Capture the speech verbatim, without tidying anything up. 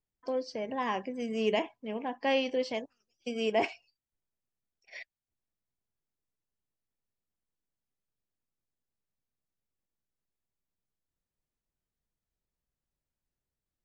tôi sẽ là cái gì gì đấy, nếu là cây tôi sẽ là cái gì gì đấy.